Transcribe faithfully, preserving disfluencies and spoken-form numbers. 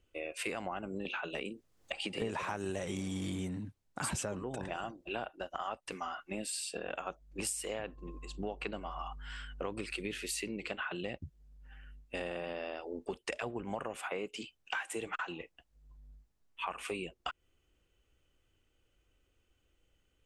فئة معينة من الحلاقين اكيد هي الحلاقين احسن كلهم يا عم. لا ده انا قعدت مع ناس، قعدت لسه قاعد من اسبوع كده مع راجل كبير في السن كان حلاق، آه وكنت اول مرة في حياتي احترم حلاق حرفيا.